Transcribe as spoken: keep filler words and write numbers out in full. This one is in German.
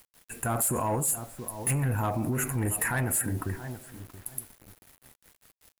dazu aus, Engel haben ursprünglich keine Flügel.